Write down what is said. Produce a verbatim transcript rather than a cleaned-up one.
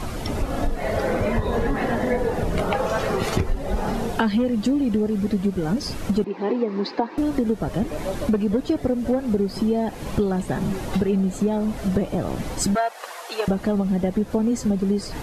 Akhir Juli dua ribu tujuh belas jadi hari yang mustahil dilupakan bagi bocah perempuan berusia belasan berinisial B L, sebab ia bakal menghadapi vonis majelis